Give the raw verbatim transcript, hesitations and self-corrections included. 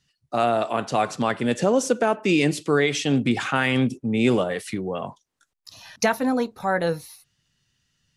uh, on Talks Machina. Tell us about the inspiration behind Neela, if you will. Definitely part of